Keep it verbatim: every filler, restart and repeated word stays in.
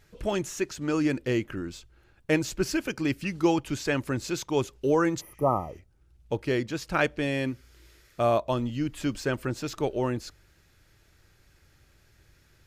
one point six million acres. And specifically, if you go to San Francisco's Orange Sky, okay, just type in uh, on YouTube San Francisco Orange Sky.